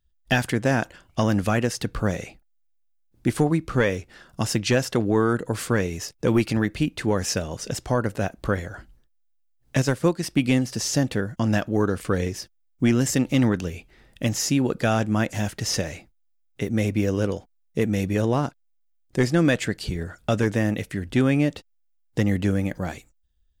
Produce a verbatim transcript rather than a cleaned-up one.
After that, I'll invite us to pray. Before we pray, I'll suggest a word or phrase that we can repeat to ourselves as part of that prayer. As our focus begins to center on that word or phrase, we listen inwardly and see what God might have to say. It may be a little, it may be a lot. There's no metric here other than if you're doing it, then you're doing it right.